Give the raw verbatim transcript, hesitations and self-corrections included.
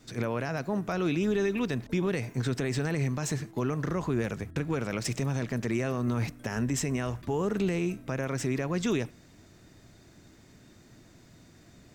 elaborada con palo y libre de gluten. Piboré, en sus tradicionales envases color rojo y verde. Recuerda, los sistemas de alcantarillado no están diseñados por ley para recibir agua lluvia.